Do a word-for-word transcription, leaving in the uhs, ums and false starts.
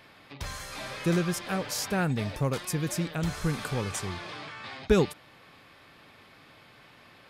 delivers outstanding productivity and print quality. Built